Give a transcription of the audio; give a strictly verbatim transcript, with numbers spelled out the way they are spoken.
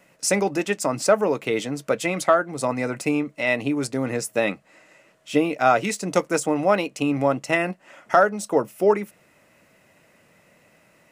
single digits on several occasions, but James Harden was on the other team, and he was doing his thing. J uh, Houston took this one one eighteen to one ten. Harden scored forty.